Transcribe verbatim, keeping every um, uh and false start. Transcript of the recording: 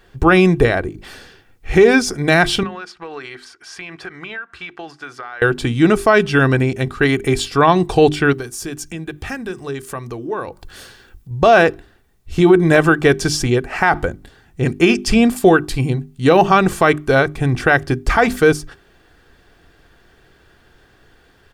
Brain Daddy. His nationalist beliefs seem to mirror people's desire to unify Germany and create a strong culture that sits independently from the world. But he would never get to see it happen. In eighteen fourteen, Johann Fichte contracted typhus